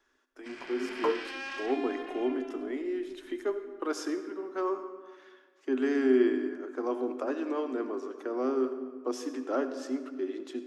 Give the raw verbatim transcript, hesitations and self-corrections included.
Tem coisa que a gente toma e come também e a gente fica pra sempre com aquela, aquele, aquela vontade, não, né? Mas aquela facilidade, sim, porque a gente